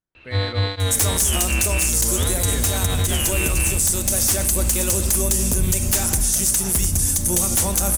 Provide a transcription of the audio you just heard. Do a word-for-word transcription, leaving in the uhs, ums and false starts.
Pero dans un temps jusqu'au dernier quart, la voyante sur sautache chaque fois qu'elle retourne une de mes cartes. Juste une vie pour apprendre à